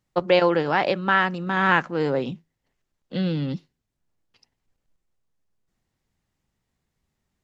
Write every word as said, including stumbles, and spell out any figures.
ตัวเบลหรือว่าเอมม่านี่มากเลยอืม